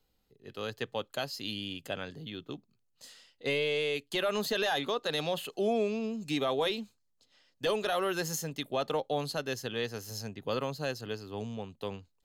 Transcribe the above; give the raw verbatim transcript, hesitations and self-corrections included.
de todo este podcast y canal de YouTube. Eh, quiero anunciarle algo. Tenemos un giveaway de un growler de sesenta y cuatro onzas de cerveza. sesenta y cuatro onzas de cerveza, son un montón.